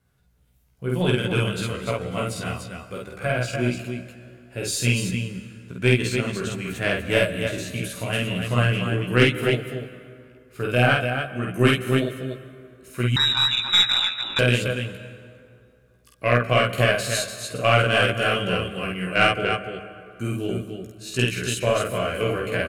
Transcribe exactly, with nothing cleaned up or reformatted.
We've only been doing this for a couple months now, but the past week has seen the biggest numbers we've had yet, and it just keeps climbing and climbing. We're grateful for that. We're grateful for you setting our podcasts to automatic download on your Apple, Google, Stitcher, Spotify, Overcast.